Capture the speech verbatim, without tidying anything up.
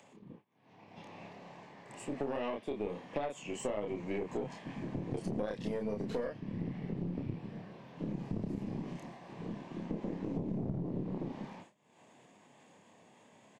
Swoop around to the passenger side of the vehicle. That's the back end of the car.